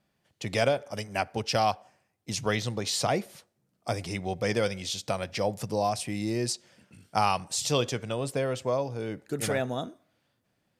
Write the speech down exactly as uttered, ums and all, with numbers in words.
to get it. I think Nat Butcher is reasonably safe. I think he will be there. I think he's just done a job for the last few years. Um, Sitili Tupouniua's there as well. Who good for round one.